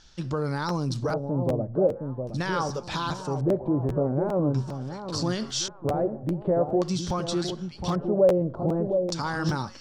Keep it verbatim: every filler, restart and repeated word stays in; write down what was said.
Brendan Allen's wrestling's all that good. Now the path for victory for Brendan Allen, clinch, right? Be careful with these punches, punch away and clinch, tire him out.